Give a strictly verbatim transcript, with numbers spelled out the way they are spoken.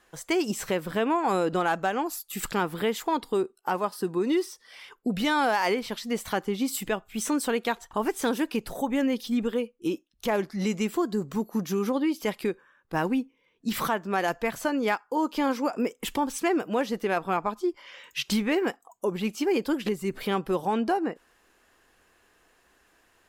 C'était, il serait vraiment euh, dans la balance, tu ferais un vrai choix entre avoir ce bonus ou bien euh, aller chercher des stratégies super puissantes sur les cartes. En fait, c'est un jeu qui est trop bien équilibré et qui a les défauts de beaucoup de jeux aujourd'hui. C'est-à-dire que, bah oui, il fera de mal à personne, il y a aucun joueur. Mais je pense même, moi j'étais ma première partie, je dis même, objectivement, il y a des trucs, je les ai pris un peu random.